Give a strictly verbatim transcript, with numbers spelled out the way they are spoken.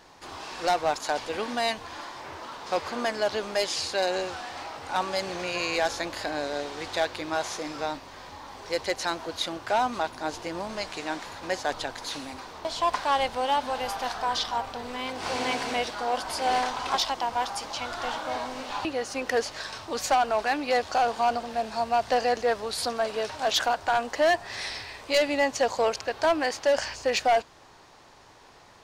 լավ արձադրում են, հոգում են լրիվ մեզ ամեն մի, ասենք, վիճակի մասին բան, եթե ցանկություն կա, մարդկանց դիմում ենք, իրանք մեզ աջակցում են։ Շատ կարևոր է, որ այստեղ կաշխատում են, ունենք մեր գործը, աշխատավարձի չենք դժգոհում։ Ես ինքս ուսանող եմ եւ կարողանում եմ համատեղել եւ ուսումը եւ աշխատանքը եւ իրենց է խորհուրդ կտամ այստեղ դժվար